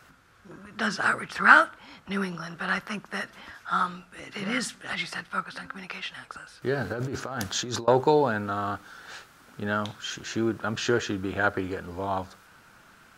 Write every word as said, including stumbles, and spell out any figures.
does outreach throughout New England, but I think that um, it, it is, as you said, focused on communication access. Yeah, that'd be fine. She's local, and uh, you know, she, she would. I'm sure she'd be happy to get involved.